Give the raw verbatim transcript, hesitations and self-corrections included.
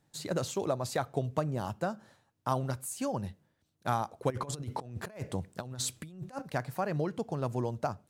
sia da sola, ma sia accompagnata a un'azione, a qualcosa di concreto, a una spinta che ha a che fare molto con la volontà.